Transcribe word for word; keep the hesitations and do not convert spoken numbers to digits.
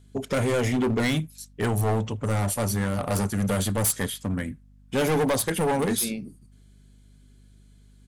o que está reagindo bem, eu volto para fazer as atividades de basquete também. Já jogou basquete alguma vez? Sim.